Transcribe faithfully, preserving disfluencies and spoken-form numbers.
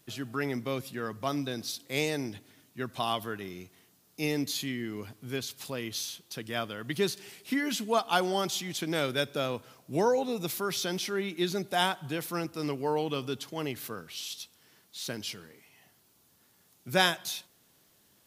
is you're bringing both your abundance and your poverty into this place together. Because here's what I want you to know, that the world of the first century isn't that different than the world of the twenty-first century. That